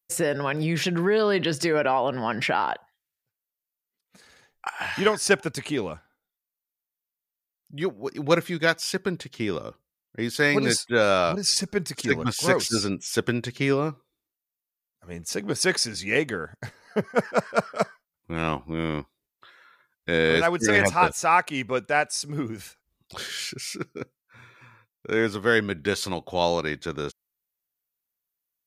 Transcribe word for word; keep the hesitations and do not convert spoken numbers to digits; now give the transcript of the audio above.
when you should really just do it all in one shot. You don't sip the tequila. You what if you got sipping tequila? Are you saying what is, that uh, what is sipping tequila? Sigma Gross. Six isn't sipping tequila? I mean, Sigma Six is Jaeger. Well, yeah. Uh, I, mean, I would say it's hot to... sake, but that's smooth. There's a very medicinal quality to this.